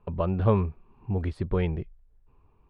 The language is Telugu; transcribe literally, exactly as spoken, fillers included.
బంధం ముగిసిపోయింది.